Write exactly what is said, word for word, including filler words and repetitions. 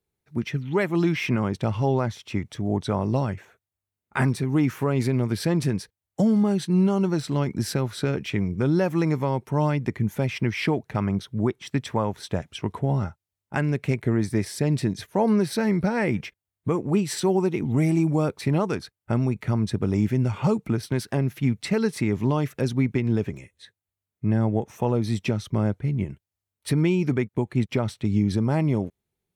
which had revolutionised our whole attitude towards our life. And to rephrase another sentence, almost none of us liked the self-searching, the levelling of our pride, the confession of shortcomings which the twelve steps require. And the kicker is this sentence from the same page. But we saw that it really works in others, and we come to believe in the hopelessness and futility of life as we've been living it. Now what follows is just my opinion. To me, the Big Book is just a user manual.